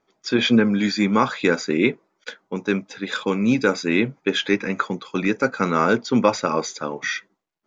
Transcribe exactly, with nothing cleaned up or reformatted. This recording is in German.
Zwischen dem Lysimachia-See und dem Trichonida-See besteht ein kontrollierter Kanal zum Wasseraustausch.